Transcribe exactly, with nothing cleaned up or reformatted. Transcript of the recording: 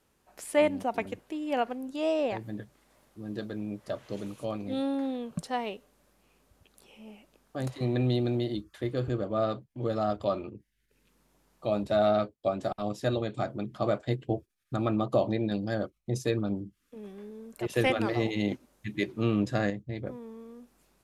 เส้นสปาเกตตี้แล้วมันแย่มันจะมันจะเป็นจับตัวเป็นก้อนไงอืมใช่แย่จริงๆมันมีมันมีอีกทริคก็คือแบบว่าเวลาก่อนก่อนจะก่อนจะเอาเส้นลงไปผัดมันเขาแบบให้คลุกน้ำมันมะกอกนิดนึงให้แบบให้เส้นมันอืมกับให้เส้นมันไม่เส้นน่ะเหรอให้ติดอืมใช่ให้แบบอืม